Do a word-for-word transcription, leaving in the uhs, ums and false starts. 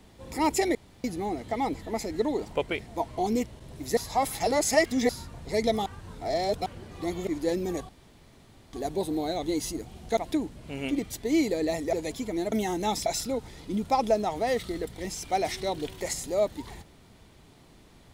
trentième du monde, comment comment ça va être gros là? C'est pas pire. Bon, on est. Il faisait off, là, c'est tout juste. Règlement. Euh, d'un gouvernement, il y a une minute. La bourse de Montréal revient ici, là. Comme partout. Mm-hmm. Tous les petits pays, là, la, la Slovaquie, comme il y en a mis en an, Oslo. Ils nous parlent de la Norvège, qui est le principal acheteur de Tesla. Puis